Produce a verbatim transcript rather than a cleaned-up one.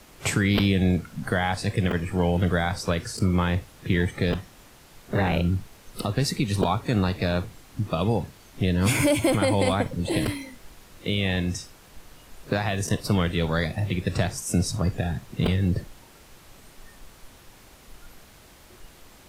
tree and grass. I could never just roll in the grass like some of my peers could. Right. Um, I was basically just locked in like a bubble, you know, my whole life. I'm just kidding. And I had a similar deal where I had to get the tests and stuff like that. And